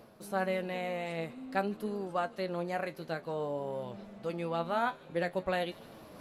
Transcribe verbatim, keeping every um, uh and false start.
Zaren e, kantu baten oinarritutako doinu bat da, berako pla egin.